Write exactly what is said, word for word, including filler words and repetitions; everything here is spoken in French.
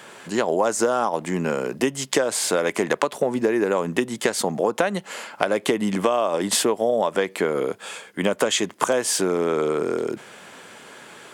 dire au hasard d'une dédicace à laquelle il n'a pas trop envie d'aller, d'ailleurs une dédicace en Bretagne, à laquelle il va, il se rend avec euh, une attachée de presse euh,